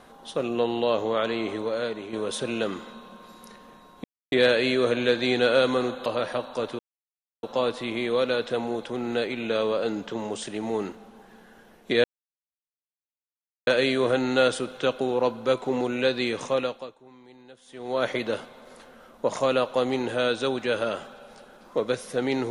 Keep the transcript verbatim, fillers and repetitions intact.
صلى الله عليه وآله وسلم: يا أيها الذين آمنوا اتقوا حق تقاته ولا تموتن إلا وأنتم مسلمون. يا أيها الناس اتقوا ربكم الذي خلقكم من نفس واحدة وخلق منها زوجها وبث منه